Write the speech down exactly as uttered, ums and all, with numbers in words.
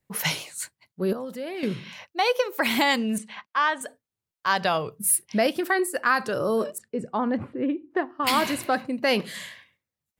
face. We all do. Making friends as adults. Making friends as adults is honestly the hardest fucking thing.